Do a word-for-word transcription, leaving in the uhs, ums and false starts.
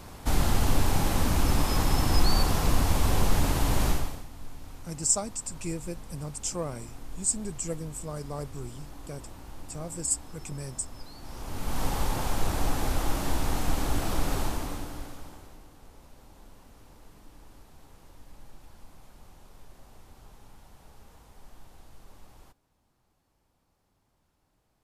I decided to give it another try using the Dragonfly library that Jarvis recommends.